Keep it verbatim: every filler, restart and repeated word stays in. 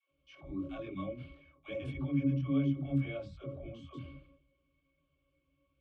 alemão. O R F Convida de hoje conversa com o